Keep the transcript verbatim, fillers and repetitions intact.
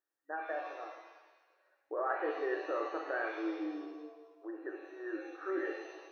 Not fast enough. Well, I think it's, so sometimes we we confuse prudence